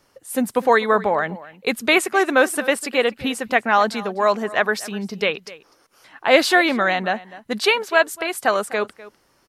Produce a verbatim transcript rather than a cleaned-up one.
since before you were born. It's basically the most sophisticated piece of technology the world has ever seen to date. I assure you, Miranda, the James Webb Space Telescope